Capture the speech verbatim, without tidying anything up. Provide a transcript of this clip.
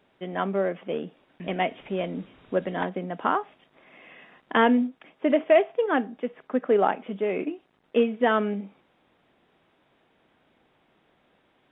a number of the M H P N webinars in the past. Um, so the first thing I'd just quickly like to do is um,